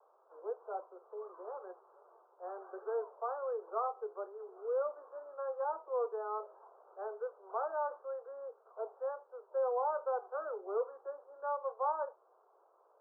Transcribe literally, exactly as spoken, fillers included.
The Whipshot sustained damage, and the Graves finally exhausted, but he will be getting that Yasuo down, and this might actually be a chance to stay alive that turn. Will be taking down the Vice.